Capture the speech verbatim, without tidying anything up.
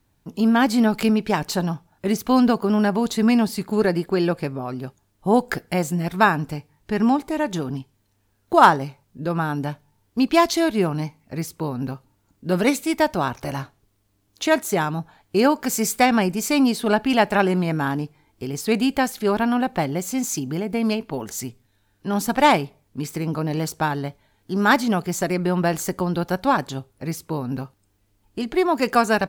Immagino che mi piacciono. Rispondo con una voce meno sicura di quello che voglio. Hawk è snervante, per molte ragioni. Quale? Domanda. Mi piace Orione, rispondo. Dovresti tatuartela. Ci alziamo e Hawk sistema i disegni sulla pila tra le mie mani e le sue dita sfiorano la pelle sensibile dei miei polsi. Non saprei, mi stringo nelle spalle. Immagino che sarebbe un bel secondo tatuaggio, rispondo. Il primo che cosa